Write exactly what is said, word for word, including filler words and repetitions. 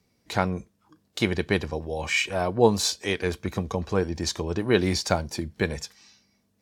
can give it a bit of a wash. Uh, once it has become completely discoloured, it really is time to bin it.